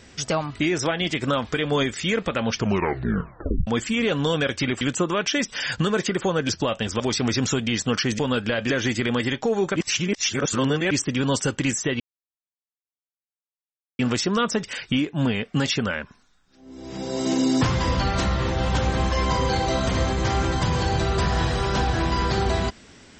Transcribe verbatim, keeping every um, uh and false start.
Ждем. И звоните к нам в прямой эфир, потому что мы в эфире. Номер телефона девятьсот двадцать шесть, номер телефона бесплатный, восемь восемьсот десять ноль шесть для, для жителей материковой Украины, триста девяносто тридцать один восемнадцать, и мы начинаем.